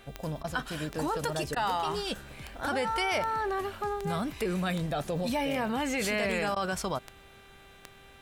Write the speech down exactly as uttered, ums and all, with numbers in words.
この朝日ティービーといってもラジオの時に食べて、あ、なるほどね、なんてうまいんだと思って。いやいやマジで左側がそば